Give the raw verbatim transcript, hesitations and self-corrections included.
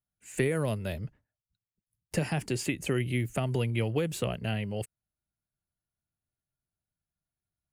fair on them to have to sit through you fumbling your website name or